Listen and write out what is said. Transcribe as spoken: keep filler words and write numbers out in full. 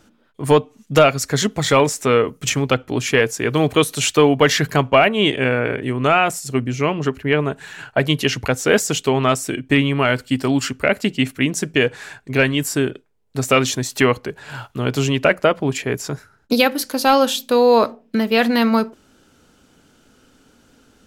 Вот, да, расскажи, пожалуйста, почему так получается. Я думал просто, что у больших компаний э, и у нас, за рубежом уже примерно одни и те же процессы, что у нас перенимают какие-то лучшие практики, и, в принципе, границы достаточно стерты. Но это же не так, да, получается? Я бы сказала, что, наверное, мой